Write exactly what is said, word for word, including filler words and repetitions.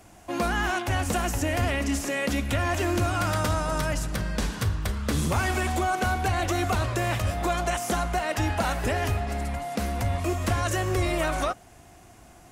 Mata essa sede, sede que é de nós. Vai ver quando a bad bater, quando essa bad bater, trazer minha voz.